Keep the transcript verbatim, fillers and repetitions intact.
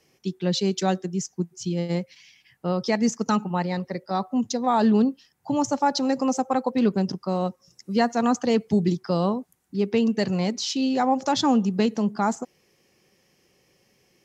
ticlă și aici o altă discuție. Chiar discutam cu Marian, cred că acum ceva luni, cum o să facem noi când o să apară copilul, pentru că viața noastră e publică, e pe internet și am avut așa un debate în casă.